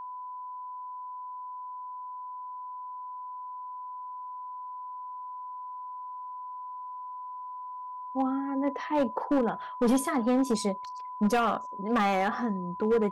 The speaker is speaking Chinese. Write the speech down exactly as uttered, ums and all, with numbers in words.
哇，那太酷了！我觉得夏天其实你知道买很多的